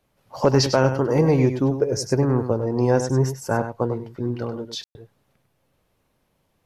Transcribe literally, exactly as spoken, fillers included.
خودش براتون عین یوتیوب استریم میکنه، نیازی نیست صبر کنین فیلم دانلود شه.